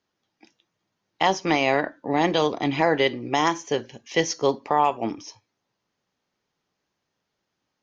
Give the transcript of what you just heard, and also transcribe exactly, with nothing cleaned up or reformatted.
As mayor, Rendell inherited massive fiscal problems.